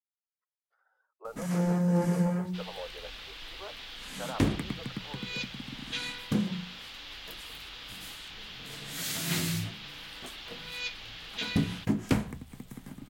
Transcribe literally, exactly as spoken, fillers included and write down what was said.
La nova presentació d'aquesta memòria en exclusiva serà una explosió.